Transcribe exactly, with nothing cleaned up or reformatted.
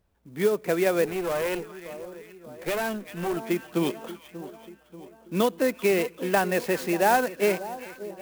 vio que había venido a él gran multitud. Note que la necesidad es